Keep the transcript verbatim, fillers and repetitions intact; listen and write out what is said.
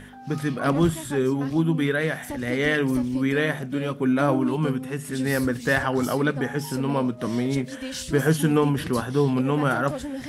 بتبقى بص وجوده بيريح العيال وبيريح الدنيا كلها، والام بتحس ان هي مرتاحه، والاولاد بيحسوا ان هم مطمنين، بيحسوا انهم مش لوحدهم، انهم يعرفوا